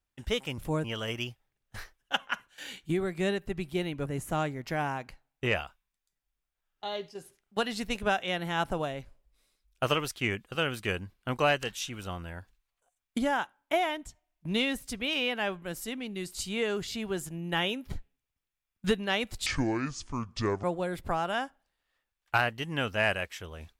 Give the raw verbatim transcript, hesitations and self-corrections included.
I'm picking for you, lady. You were good at the beginning, but they saw your drag. Yeah. I just... What did you think about Anne Hathaway? I thought it was cute. I thought it was good. I'm glad that she was on there. Yeah, and news to me, and I'm assuming news to you, she was ninth, the ninth choice for Devil Wears Prada. I didn't know that, actually.